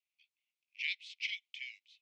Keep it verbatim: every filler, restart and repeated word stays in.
Jep's choke tubes.